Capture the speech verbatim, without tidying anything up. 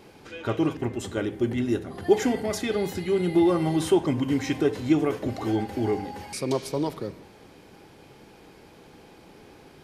которых пропускали по билетам. В общем, атмосфера на стадионе была на высоком, будем считать, еврокубковом уровне. Сама обстановка